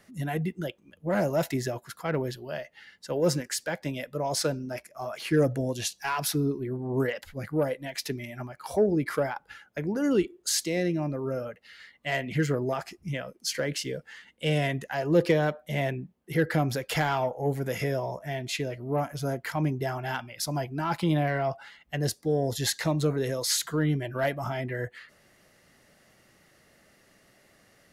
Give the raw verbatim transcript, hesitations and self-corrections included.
And I didn't like where I left these elk was quite a ways away. So I wasn't expecting it, but all of a sudden like uh, hear a bull just absolutely rip like right next to me. And I'm like, holy crap, like literally standing on the road. And here's where luck, you know, strikes you. And I look up and here comes a cow over the hill and she like runs like coming down at me. So I'm like knocking an arrow and this bull just comes over the hill screaming right behind her.